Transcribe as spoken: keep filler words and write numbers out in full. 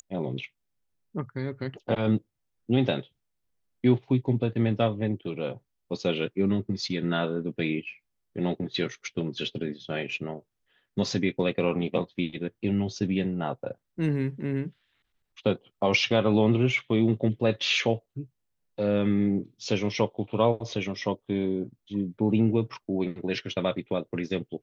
em Londres. Ok, ok. Ahm, no entanto, eu fui completamente à aventura, ou seja, eu não conhecia nada do país, eu não conhecia os costumes, as tradições, não, não sabia qual é que era o nível de vida, eu não sabia nada. Uhum, uhum. Portanto, ao chegar a Londres foi um completo choque, ahm, seja um choque cultural, seja um choque de, de língua, porque o inglês que eu estava habituado, por exemplo,